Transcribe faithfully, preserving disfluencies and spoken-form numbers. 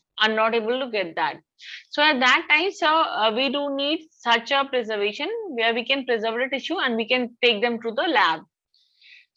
are not able to get that. So at that time, so uh, we do need such a preservation where we can preserve the tissue and we can take them to the lab.